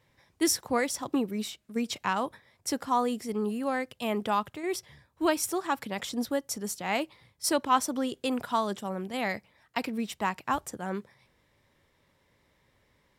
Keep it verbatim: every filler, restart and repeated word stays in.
This course helped me reach, reach out to colleagues in New York and doctors who I still have connections with to this day, so possibly in college while I'm there, I could reach back out to them.